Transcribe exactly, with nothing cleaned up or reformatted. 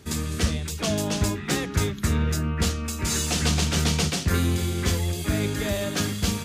Vem kommer till fel. Theo Beckel